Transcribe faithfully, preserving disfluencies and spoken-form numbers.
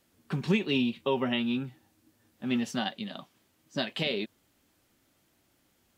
completely overhanging. I mean, it's not, you know, it's not a cave.